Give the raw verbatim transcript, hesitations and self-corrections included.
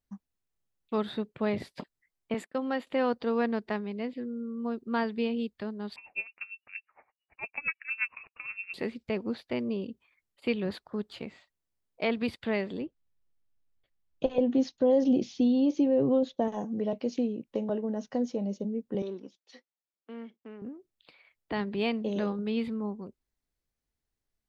Por supuesto. Es como este otro, bueno, también es muy más viejito, no sé si te guste ni si lo escuches. Elvis Presley. Elvis Presley, sí, sí me gusta. Mira que sí, tengo algunas canciones en mi playlist. Ujú. También lo Eh, mismo.